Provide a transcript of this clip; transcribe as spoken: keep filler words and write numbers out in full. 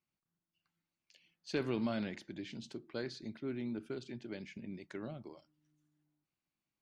Several minor expeditions took place, including the first intervention in Nicaragua.